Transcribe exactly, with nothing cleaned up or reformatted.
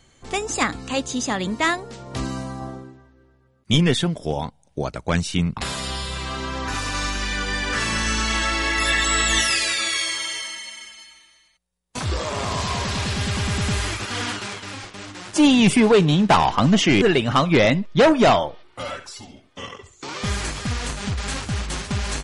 分享，开启小铃铛。您的生活，我的关心。继续为您导航的是领航员悠悠。